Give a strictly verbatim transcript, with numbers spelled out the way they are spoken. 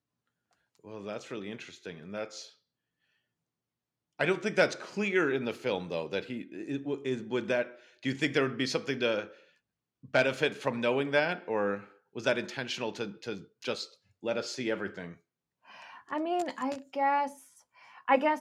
Well, that's really interesting, and that's. I don't think that's clear in the film, though. That he it, it, would that. Do you think there would be something to benefit from knowing that, or was that intentional to to just let us see everything? I mean, I guess. I guess